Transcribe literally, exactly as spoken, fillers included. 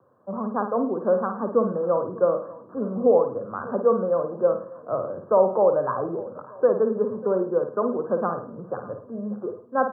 情况下，中古车商他就没有一个进货源嘛，他就没有一个呃收购的来源嘛，所以这个就是对一个中古车商影响的第一点。那